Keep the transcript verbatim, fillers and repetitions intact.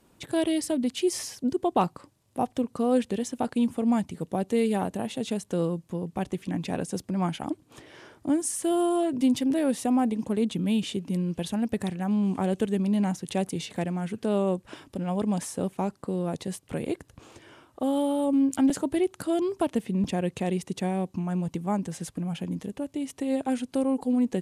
care s-au decis după B A C. Faptul că își doresc să facă informatică. Poate i-a atras și această parte financiară, să spunem așa. Însă, din ce îmi dau eu seama din colegii mei și din persoanele pe care le-am alături de mine în asociație și care mă ajută până la urmă să fac acest proiect, Uh, am descoperit că nu partea financiară chiar este cea mai motivantă, să spunem așa, dintre toate, este ajutorul comunității.